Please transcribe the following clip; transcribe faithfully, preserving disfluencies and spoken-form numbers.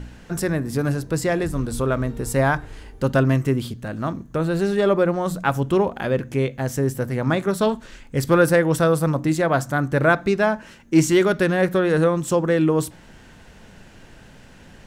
en ediciones especiales donde solamente sea totalmente digital, ¿no? Entonces eso ya lo veremos a futuro, a ver qué hace de estrategia Microsoft. Espero les haya gustado esta noticia bastante rápida, y si llego a tener actualización sobre los